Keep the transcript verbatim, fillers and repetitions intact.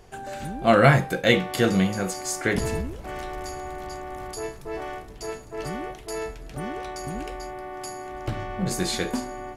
Alright, the egg killed me. That's great. What is this shit?